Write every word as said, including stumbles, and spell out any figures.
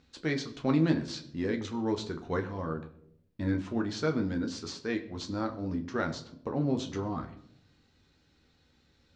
space of twenty minutes, the eggs were roasted quite hard, and in forty-seven minutes the steak was not only dressed, but almost dry.